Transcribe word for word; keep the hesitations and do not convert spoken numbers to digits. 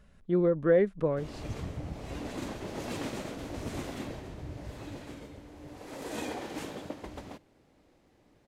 You were brave, boys.